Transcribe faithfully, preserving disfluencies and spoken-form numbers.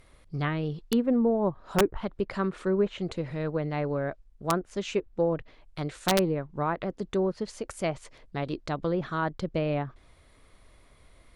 Nay, even more hope had become fruition to her when they were once a shipboard, and failure right at the doors of success made it doubly hard to bear.